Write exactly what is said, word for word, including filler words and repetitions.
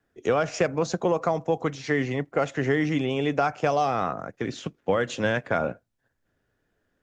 Eu acho que é bom você colocar um pouco de gergelim, porque eu acho que o gergelim ele dá aquela, aquele suporte, né, cara?